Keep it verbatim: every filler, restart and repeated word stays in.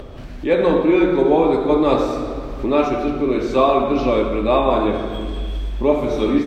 Jednom prilikom ovdje kod nas u našoj crkvenoj sali držao je predavanje profesor